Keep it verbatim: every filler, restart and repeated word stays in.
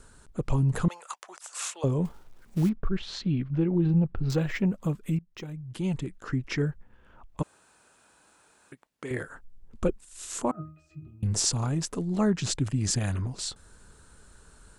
Upon coming up with the floe, we perceived that it was in the possession of a gigantic creature, a bear, but far in size the largest of these animals.